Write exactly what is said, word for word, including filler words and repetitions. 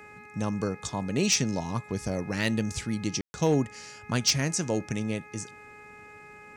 number combination lock with a random three-digit code, my chance of opening it is